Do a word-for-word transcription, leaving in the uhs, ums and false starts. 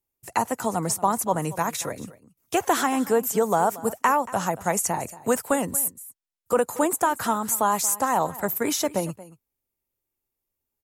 ethical and responsible manufacturing. Get the high-end goods you'll love without the high price tag with Quince. Go to quince dot com slash style for free shipping